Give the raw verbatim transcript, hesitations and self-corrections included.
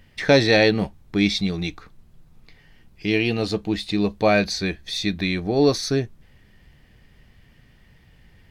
хозяину», — пояснил Ник. Ирина запустила пальцы в седые волосы